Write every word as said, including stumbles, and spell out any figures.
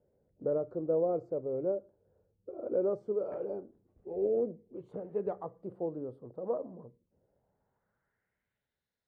merakında varsa böyle, böyle nasıl böyle, o, sende de aktif oluyorsun, tamam mı?